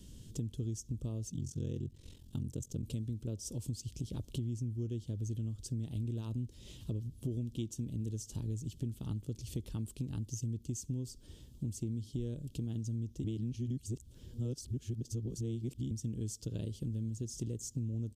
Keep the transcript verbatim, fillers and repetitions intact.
dem Touristenpaar aus Israel, ähm, das da am Campingplatz offensichtlich abgewiesen wurde. Ich habe sie dann auch zu mir eingeladen. Aber worum geht es am Ende des Tages? Ich bin verantwortlich für Kampf gegen Antisemitismus und sehe mich hier gemeinsam mit den Wählen in Österreich. Und wenn wir uns jetzt die letzten Monate